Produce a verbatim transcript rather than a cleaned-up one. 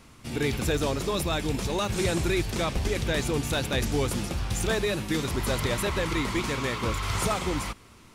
Drifta sezonas noslēgums Latvian Drift Cup piektais un sestais posms. Svētdien, divdesmit sestajā septembrī Piķerniekos. Sākums